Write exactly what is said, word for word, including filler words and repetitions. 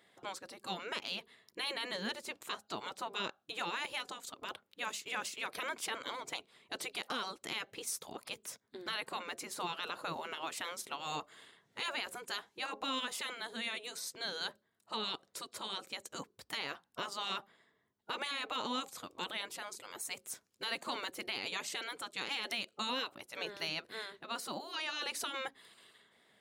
någon ska tycka om mig. Nej, nej, nu är det typ tvärtom. Att jag bara, jag är helt avtrubbad. Jag, jag, jag kan inte känna någonting. Jag tycker allt är pisstråkigt mm. när det kommer till så relationer och känslor och jag vet inte. Jag bara känner hur jag just nu har totalt gett upp det. Alltså, ja, men jag är bara avtrubbad rent känslomässigt. När det kommer till det. Jag känner inte att jag är det i övrigt i mitt mm. liv. Mm. Jag bara så, åh, jag liksom...